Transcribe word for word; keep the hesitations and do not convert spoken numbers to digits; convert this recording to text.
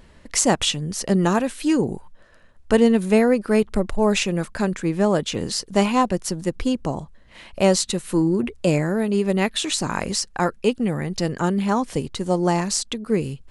Exceptions, and not a few, but in a very great proportion of country villages, the habits of the people, as to food, air, and even exercise, are ignorant and unhealthy to the last degree.